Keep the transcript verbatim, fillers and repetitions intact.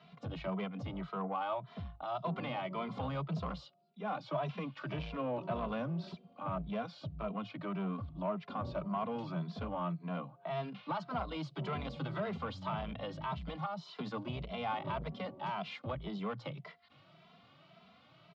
to the show. We haven't seen you for a while. Uh, OpenAI going fully open source? Yeah, so I think traditional L L Ms, uh, yes, but once you go to large concept models and so on, no. And last but not least, but joining us for the very first time is Ash Minhas, who's a lead A I advocate. Ash, what is your take?